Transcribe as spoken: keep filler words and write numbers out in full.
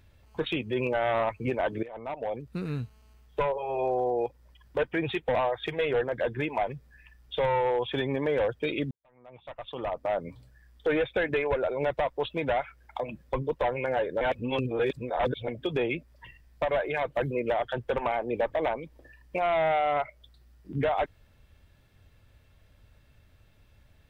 proceeding uh, gina-agreehan namon. Mm-hmm. So, by principle, uh, si Mayor nag-agree man. So, siling ni Mayor, ibutang lang sa kasulatan. So, yesterday, wala lang natapos nila ang pagbutang na ngayon na noon na agos ng today para ihatag nila, kagpirmahan nila tanan nga ga